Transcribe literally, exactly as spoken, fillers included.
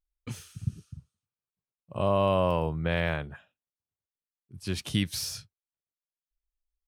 Oh man, it just keeps